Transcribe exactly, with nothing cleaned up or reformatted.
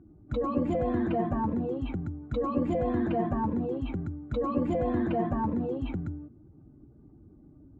Do you think about me? Do you think about me? Do you think about me?